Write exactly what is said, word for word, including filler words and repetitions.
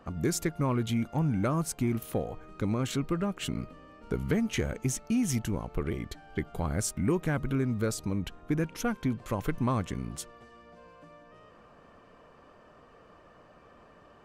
up this technology on large scale for commercial production. The venture is easy to operate, requires low capital investment with attractive profit margins.